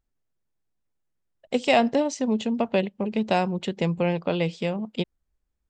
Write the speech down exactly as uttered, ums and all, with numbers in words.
Es que antes hacía mucho en papel porque estaba mucho tiempo en el colegio y